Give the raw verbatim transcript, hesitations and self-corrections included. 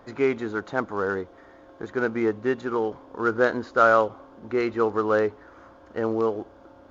These gauges are temporary. There's going to be a digital Rivetten style gauge overlay, and we'll